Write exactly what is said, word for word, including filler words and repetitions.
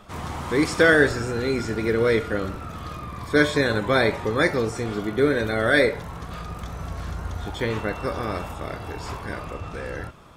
Three stars isn't easy to get away from, especially on a bike, but Michael seems to be doing it alright. Should change my clothes. Oh fuck, there's a cop up there.